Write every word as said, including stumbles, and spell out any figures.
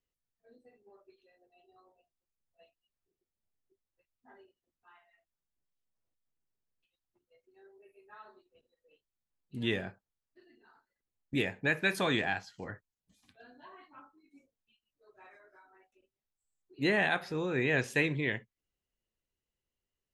Yeah. Yeah. That's that's all you ask for. Yeah, absolutely. Yeah, same here.